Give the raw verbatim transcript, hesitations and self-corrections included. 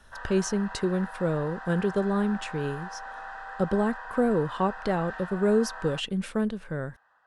Pacing to and fro under the lime trees, a black crow hopped out of a rose bush in front of her.